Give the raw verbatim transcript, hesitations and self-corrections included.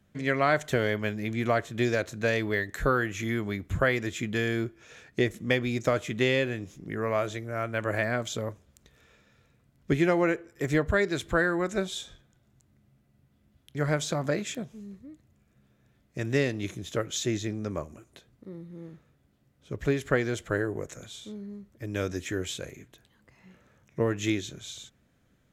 your life to him. And if you'd like to do that today, we encourage you. We pray that you do. If maybe you thought you did and you're realizing no, I never have. So, but you know what? If you'll pray this prayer with us, you'll have salvation. Mm-hmm. And then you can start seizing the moment. Mm-hmm. So please pray this prayer with us mm-hmm. and know that you're saved. Okay. Lord Jesus,